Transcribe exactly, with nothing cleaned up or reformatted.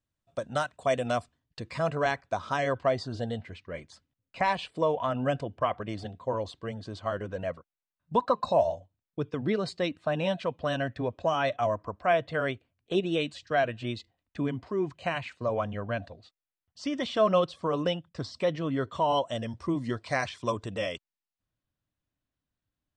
but not quite enough to counteract the higher prices and interest rates. Cash flow on rental properties in Coral Springs is harder than ever. Book a call with the Real Estate Financial Planner to apply our proprietary eighty-eight strategies to improve cash flow on your rentals. See the show notes for a link to schedule your call and improve your cash flow today.